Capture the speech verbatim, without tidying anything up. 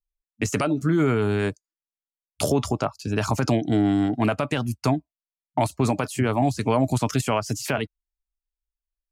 Mais c'était pas non plus euh, trop trop tard. C'est-à-dire qu'en fait, on on on n'a pas perdu de temps en se posant pas dessus avant. On s'est vraiment concentré sur satisfaire les